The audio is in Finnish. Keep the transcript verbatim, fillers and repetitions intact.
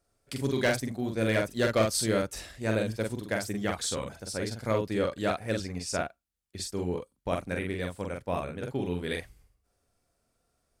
FutuCastin kuuntelijat ja katsojat jälleen yhteen FutuCastin jaksoon. Tässä on Isak Rautio ja Helsingissä istuu partneri William von der Baalen. Mitä kuuluu, Vili?